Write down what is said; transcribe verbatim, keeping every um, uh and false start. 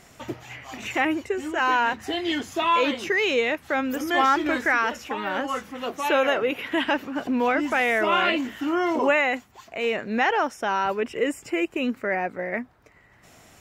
Trying to saw a tree from the swamp across from us so that we could have more firewood with a metal saw, which is taking forever.